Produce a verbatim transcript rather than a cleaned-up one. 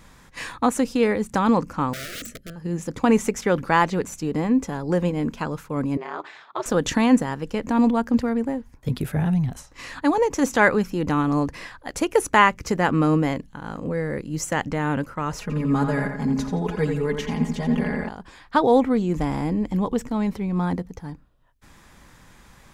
Also here is Donald Collins, uh, who's a twenty-six-year-old graduate student uh, living in California now, also a trans advocate. Donald, welcome to Where We Live. Thank you for having us. I wanted to start with you, Donald. Uh, take us back to that moment uh, where you sat down across from your mother and told her you were transgender. Uh, how old were you then, and what was going through your mind at the time?